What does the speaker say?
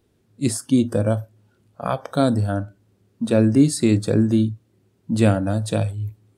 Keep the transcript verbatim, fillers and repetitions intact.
इसकी तरफ आपका ध्यान जल्दी से जल्दी जाना चाहिए।